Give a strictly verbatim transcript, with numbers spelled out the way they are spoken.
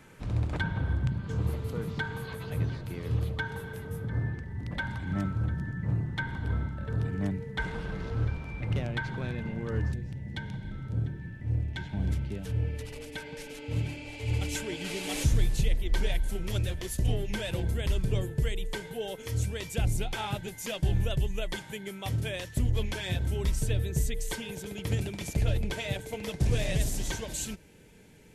First, I get scared. And then... And then... I can't explain it in words. Just wanted to kill. I traded in my straight jacket back for one that was full metal. Red alert, ready for war. Red dots are eye the devil. Level everything in my path to the man. forty-seven sixteens and leave enemies cut in half from the blast. Destruction.